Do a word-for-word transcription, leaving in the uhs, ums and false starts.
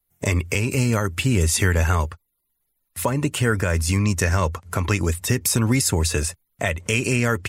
and A A R P is here to help. Find the care guides you need to help, complete with tips and resources at A A R P